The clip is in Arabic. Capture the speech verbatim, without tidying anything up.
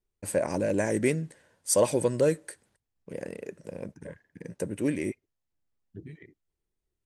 ف- على لاعبين صلاح وفان دايك؟ يعني انت أنت بتقول ايه؟